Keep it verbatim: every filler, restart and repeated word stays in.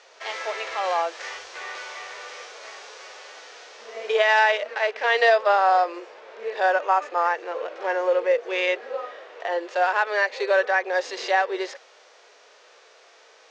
and Courtney Kellogg. Yeah, I, I kind of um, heard it last night and it went a little bit weird, and so I haven't actually got a diagnosis yet. We just